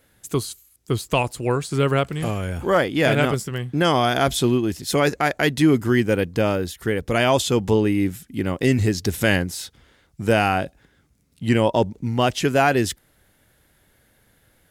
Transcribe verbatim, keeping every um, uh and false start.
those those thoughts worse. Does that ever happen to you? Oh, yeah. Right, yeah. That no, happens to me. No, I absolutely. So I, I, I do agree that it does create it. But I also believe, you know, in his defense, that, you know, a, much of that is